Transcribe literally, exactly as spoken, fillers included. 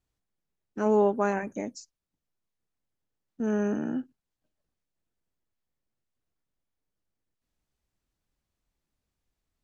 Oo, bayağı geç. Hmm.